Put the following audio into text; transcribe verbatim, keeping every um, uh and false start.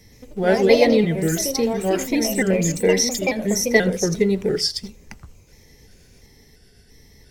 Wesleyan University, Northeastern University, and Stanford University.